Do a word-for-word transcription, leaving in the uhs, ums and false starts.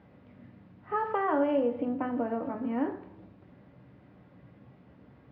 how far away is Simpang Bedok from here